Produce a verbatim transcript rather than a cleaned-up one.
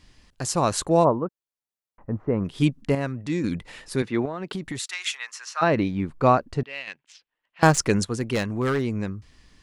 I saw a squaw look and saying, "Heap damn dude, so if you want to keep your station in society, you've got to dance." Haskins was again worrying them.